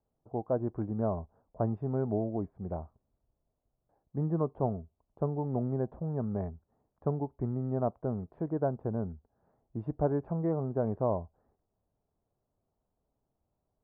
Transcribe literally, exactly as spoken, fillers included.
고까지 불리며 관심을 모으고 있습니다. 민주노총, 전국농민의 총연맹, 전국빈민연합 등 칠 개 단체는 이십팔 일 청계광장에서